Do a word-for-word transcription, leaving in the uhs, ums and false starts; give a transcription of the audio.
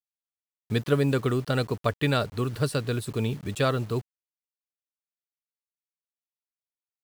మిత్రవిందకుడు తనకు పట్టిన దుర్దశ తెలుసుకుని విచారంతో.